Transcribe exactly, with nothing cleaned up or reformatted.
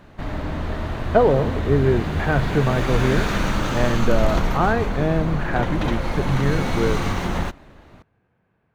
Hello, it is Pastor Michael here, and uh, I am happy to be sitting here with